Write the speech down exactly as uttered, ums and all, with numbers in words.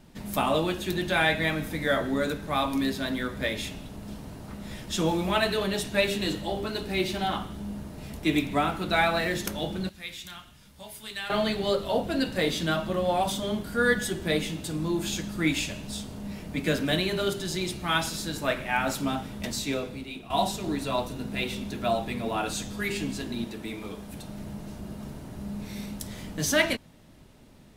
Follow it through the diagram and figure out where the problem is on your patient. So what we want to do in this patient is open the patient up. Giving bronchodilators to open the patient up. Hopefully not only will it open the patient up, but it will also encourage the patient to move secretions. Because many of those disease processes like asthma and C O P D also result in the patient developing a lot of secretions that need to be moved. The second